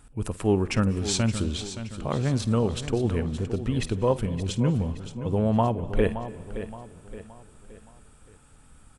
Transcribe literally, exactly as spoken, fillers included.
With a full return of his senses, Tarzan's nose told him that the beast above him was Numa of the Wamabo pit.